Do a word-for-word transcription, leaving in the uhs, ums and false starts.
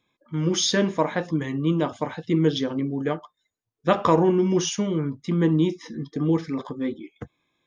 Musan ferḥat Mhenni neɣ ferḥat Imaziɣen imula d aqerru n umussu n timanit n tmurt n Leqbayel.